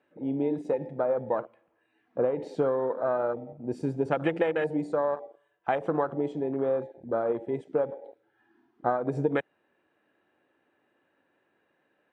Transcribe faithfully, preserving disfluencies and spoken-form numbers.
email sent by a bot, right? So uh, this is the subject line as we saw, hi from Automation Anywhere by FacePrep. Uh, this is the